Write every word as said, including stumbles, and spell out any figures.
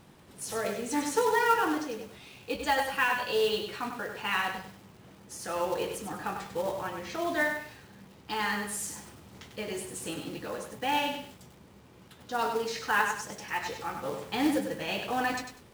Sorry, these are so loud on the table. It does have a comfort pad, so it's more comfortable on your shoulder, and it is the same indigo as the bag. Dog leash clasps attach it on both ends of the bag. Oh, and I